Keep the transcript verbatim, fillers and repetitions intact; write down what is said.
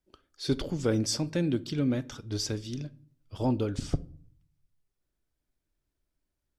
se trouve à une centaine de kilomètres de sa ville, Randolph.